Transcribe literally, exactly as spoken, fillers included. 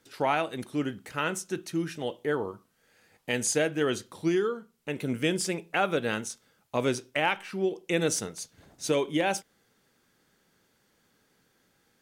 trial included constitutional error and said there is clear and convincing evidence of his actual innocence. So yes,